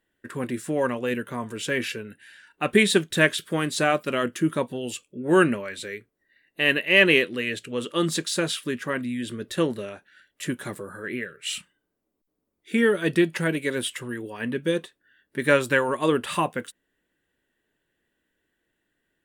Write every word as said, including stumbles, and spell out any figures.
twenty-four in a later conversation, a piece of text points out that our two couples were noisy, and Annie, at least, was unsuccessfully trying to use Matilda to cover her ears. Here, I did try to get us to rewind a bit, because there were other topics